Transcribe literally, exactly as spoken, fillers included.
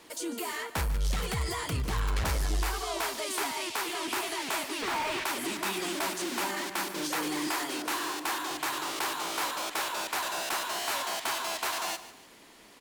What you got? Show me that lollipop. I'm double what they say. You don't hear that every day. Is it really what you got? Show me that lollipop.